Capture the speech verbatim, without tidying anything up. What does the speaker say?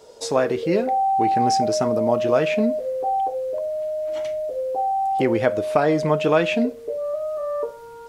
Oscillator here, we can listen to some of the modulation. Here we have the phase modulation.